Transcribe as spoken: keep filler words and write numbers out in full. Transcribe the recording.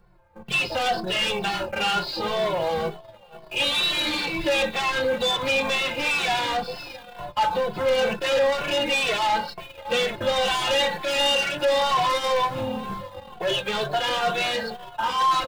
Quizás tengas razón, y secando mis mejillas, a tu flor de rodillas, te imploraré perdón. Vuelve otra vez a